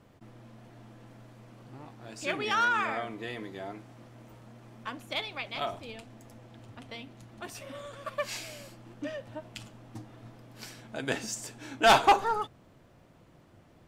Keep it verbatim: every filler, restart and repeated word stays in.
Well, I assume Here we you're are. in your own game again. I'm standing right next oh. to you. I think. I missed. No.